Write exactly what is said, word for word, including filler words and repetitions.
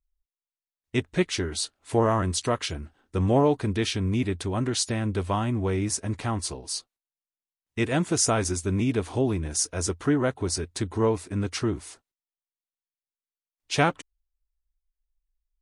It pictures, for our instruction, the moral condition needed to understand divine ways and counsels. It emphasizes the need of holiness as a prerequisite to growth in the truth. Chapter